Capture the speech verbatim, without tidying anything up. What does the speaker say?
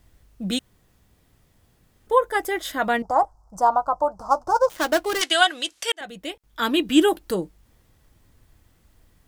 কাপড় কাচার সাবানটা জামা কাপড় ধবধবে সাদা করে দেওয়ার মিথ্যে দাবিতে আমি বিরক্ত।